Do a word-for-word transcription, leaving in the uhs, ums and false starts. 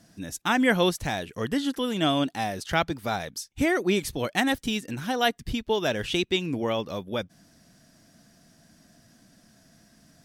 I'm your host, Taj, or digitally known as Tropic Vibes. Here, we explore N F Ts and highlight the people that are shaping the world of Web.